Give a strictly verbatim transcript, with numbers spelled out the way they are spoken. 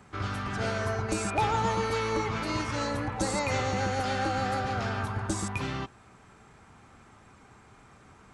Tell me why isn't there?